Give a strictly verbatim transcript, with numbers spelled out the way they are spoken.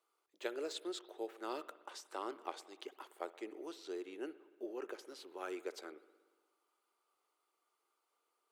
جنگلس منز خوفناک استان آسنٕکہِ افواہ كِنۍ اوس زٲیرینن اور گژھنس وایہ گژھان۔